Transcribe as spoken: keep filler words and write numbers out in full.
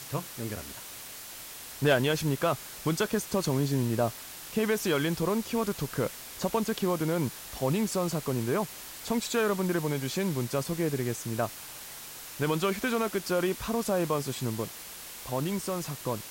연결합니다. 네, 안녕하십니까. 문자캐스터 정희진입니다. 케이비에스 열린 토론 키워드 토크. 첫 번째 키워드는 버닝썬 사건인데요. 청취자 여러분들이 보내주신 문자 소개해드리겠습니다. 네, 먼저 휴대전화 끝자리 팔오사일 번 쓰시는 분. 버닝썬 사건,